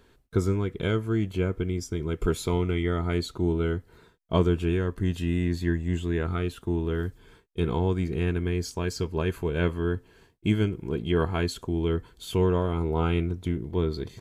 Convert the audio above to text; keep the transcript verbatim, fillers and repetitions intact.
Because in like every Japanese thing, like Persona, you're a high schooler. Other J R P Gs, you're usually a high schooler. In all these anime, slice of life, whatever, even like you're a high schooler. Sword Art Online do was